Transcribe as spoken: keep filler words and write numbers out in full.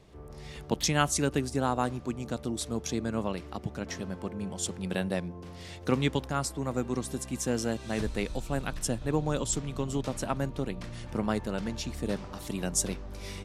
Po třinácti letech vzdělávání podnikatelů jsme ho přejmenovali a pokračujeme pod mým osobním brandem. Kromě podcastů na webu rostecký tečka cé zet najdete i offline akce nebo moje osobní konzultace a mentoring pro majitele menších firem a freelancery.